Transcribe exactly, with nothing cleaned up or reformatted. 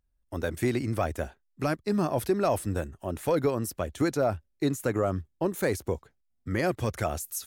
Und empfehle ihn weiter. Bleib immer auf dem Laufenden und folge uns bei Twitter, Instagram und Facebook. Mehr Podcasts